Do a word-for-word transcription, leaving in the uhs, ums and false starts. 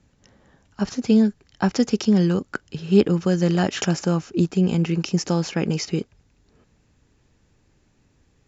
after taking after taking A look he headed over the large cluster of eating and drinking stalls right next to IT